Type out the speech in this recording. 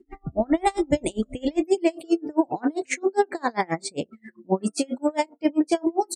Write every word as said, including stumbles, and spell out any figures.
মনে রাখবেন এই তেলে দিলে কিন্তু অনেক সুন্দর কালার আসে। মরিচের গুঁড়ো এক টেবিল চামচ,